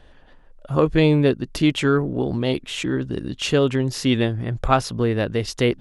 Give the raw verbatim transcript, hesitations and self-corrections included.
hoping that the teacher will make sure that the children see them and possibly that they state